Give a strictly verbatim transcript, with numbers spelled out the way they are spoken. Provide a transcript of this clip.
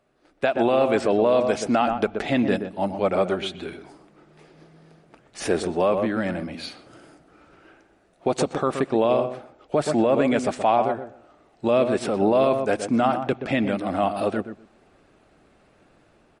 That love is a love that's not dependent on what others do. It says, love your enemies. What's a perfect love? What's loving as a father? Love is a love that's not dependent on how other